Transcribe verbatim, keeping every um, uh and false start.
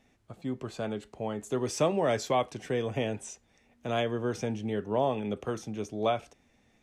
a few percentage points. There was somewhere I swapped to Trey Lance and I reverse engineered wrong and the person just left